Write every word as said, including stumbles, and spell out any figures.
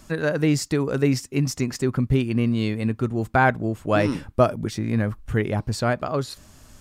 Are these still are these instincts still competing in you in a good wolf, bad wolf way? Mm. But which is, you know, pretty apposite. But I was